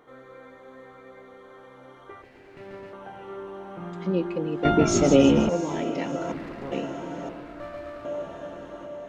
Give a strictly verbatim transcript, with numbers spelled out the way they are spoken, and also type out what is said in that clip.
And you can either be sitting or lying down comfortably.